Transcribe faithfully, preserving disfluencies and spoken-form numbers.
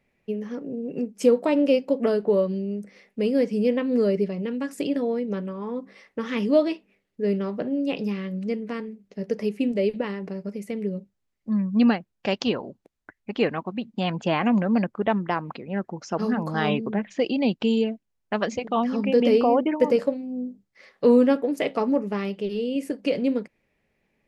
Thì nó- chiếu quanh cái cuộc đời của mấy người thì như năm người thì phải năm bác sĩ thôi, mà nó nó hài hước ấy, rồi nó vẫn nhẹ nhàng nhân văn, và tôi thấy phim đấy bà bà có thể xem được. Ừ, nhưng mà cái kiểu cái kiểu nó có bị nhàm chán không, nếu mà nó cứ đầm đầm kiểu như là cuộc sống Không hàng ngày của không. bác sĩ này kia, nó vẫn sẽ có những Không, cái tôi biến cố thấy chứ đúng tôi không? thấy không. Ừ, nó cũng sẽ có một vài cái sự kiện, nhưng mà